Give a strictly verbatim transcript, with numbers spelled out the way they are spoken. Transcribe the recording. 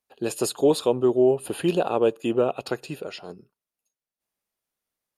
lässt das Großraumbüro für viele Arbeitgeber attraktiv erscheinen.